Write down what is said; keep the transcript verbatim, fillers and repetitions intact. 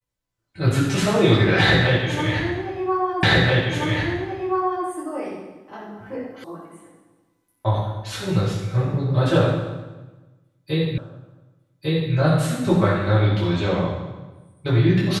ずっと寒いわけではないですね。ないですね。あ、そうなんですね。なるほど。あ、じゃあ、え、え、夏とかになると、じゃあ、でも言うても